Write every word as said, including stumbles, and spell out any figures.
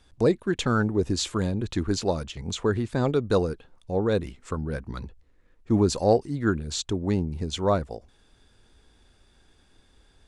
Blake returned with his friend to his lodgings, where he found a billet already from Redmond, who was all eagerness to wing his rival.